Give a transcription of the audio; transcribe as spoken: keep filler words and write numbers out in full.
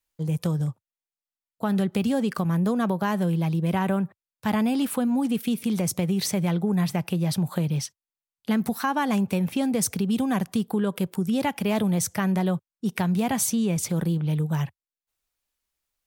de todo. Cuando el periódico mandó un abogado y la liberaron, para Nelly fue muy difícil despedirse de algunas de aquellas mujeres. La empujaba la intención de escribir un artículo que pudiera crear un escándalo y cambiar así ese horrible lugar.